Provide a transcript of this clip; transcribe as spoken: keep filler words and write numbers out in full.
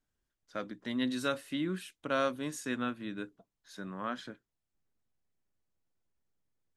sabe? Tenha desafios para vencer na vida. Você não acha?